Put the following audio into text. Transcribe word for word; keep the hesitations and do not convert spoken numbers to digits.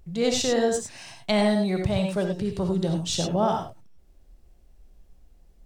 dishes, and you're paying for the people who don't show up.